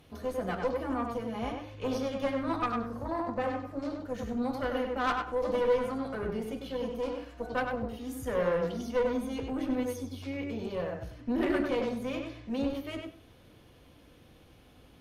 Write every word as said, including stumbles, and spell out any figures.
Ça n'a aucun intérêt. Et j'ai également un grand balcon que je ne vous montrerai pas pour des raisons euh, de sécurité, pour pas qu'on puisse euh, visualiser où je me situe et euh, me localiser. Mais il fait